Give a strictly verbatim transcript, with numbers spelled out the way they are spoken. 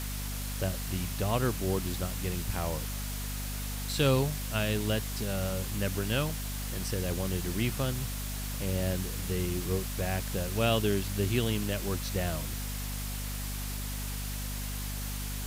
that the daughter board is not getting power. So I let uh, Nebra know and said I wanted a refund, and they wrote back that, well, there's the helium network's down.